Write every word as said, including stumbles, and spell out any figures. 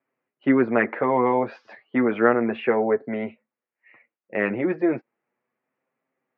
He was my co-host. He was running the show with me. And he was doing